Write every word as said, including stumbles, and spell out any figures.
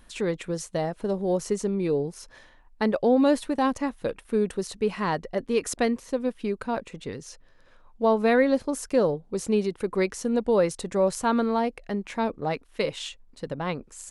Pasturage was there for the horses and mules, and almost without effort food was to be had at the expense of a few cartridges, while very little skill was needed for Griggs and the boys to draw salmon-like and trout-like fish to the banks.